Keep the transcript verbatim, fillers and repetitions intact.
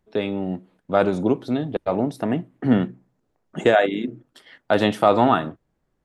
tenho vários grupos, né, de alunos também. E aí a gente faz online.